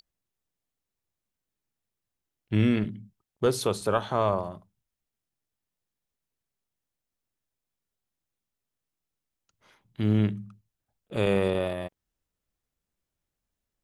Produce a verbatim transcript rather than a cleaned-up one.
امم بس هو الصراحة. امم